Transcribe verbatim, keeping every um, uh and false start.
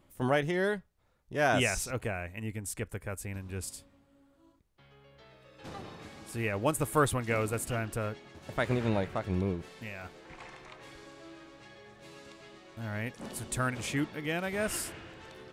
From right here? Yes. Yes, okay. And you can skip the cutscene and just... So yeah, once the first one goes, that's time to... If I can even, like, fucking move. Yeah. Alright, so turn and shoot again, I guess?